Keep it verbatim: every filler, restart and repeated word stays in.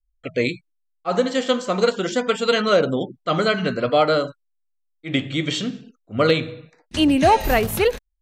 കട്ടെ. അതിനുശേഷം സമഗ്ര സുരക്ഷാ പരിശോധന എന്നതായിരുന്നു തമിഴ്നാടിന്റെ നിലപാട്. ഇടുക്കി വിഷൻ, കുമളി. ഇനി ലോ പ്രൈസിൽ